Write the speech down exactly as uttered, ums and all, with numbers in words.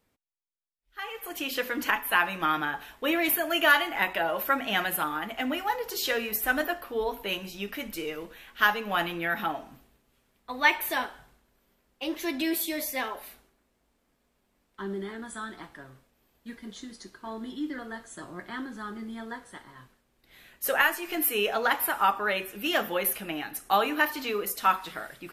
Hi, it's Letitia from Tech Savvy Mama. We recently got an Echo from Amazon, and we wanted to show you some of the cool things you could do having one in your home. Alexa, introduce yourself. I'm an Amazon Echo. You can choose to call me either Alexa or Amazon in the Alexa app. So as you can see, Alexa operates via voice commands. All you have to do is talk to her. You